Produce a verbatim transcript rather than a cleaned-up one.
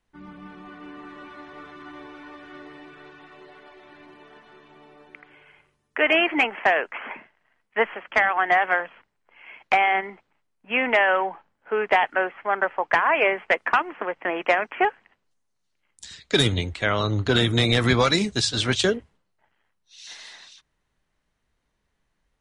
Good evening, folks. This is Carolyn Evers, and you know who that most wonderful guy is that comes with me, don't you? Good evening, Carolyn. Good evening, everybody. This is Richard.